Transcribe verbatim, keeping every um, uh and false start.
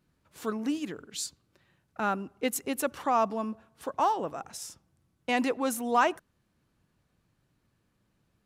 for leaders. Um, it's, it's a problem for all of us. And it was like